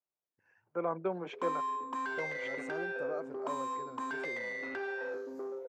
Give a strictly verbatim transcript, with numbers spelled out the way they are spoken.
دول عندهم مشكلة، عندهم بس مشكلة. هل أنت بقى في الأول كده متّفق إن